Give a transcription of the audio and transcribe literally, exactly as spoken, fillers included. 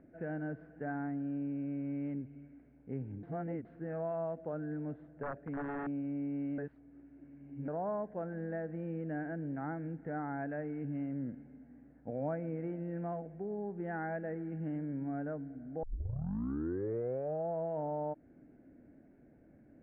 نستعين اهدنا الصراط المستقيم صراط الذين أنعمت عليهم غير المغضوب عليهم ولا الضالين.